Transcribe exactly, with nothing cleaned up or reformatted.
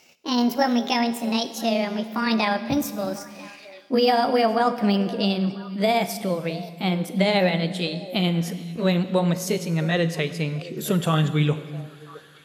And when we go into nature and we find our principles, we are we are welcoming in their story and their energy. And when when we're sitting and meditating, sometimes we look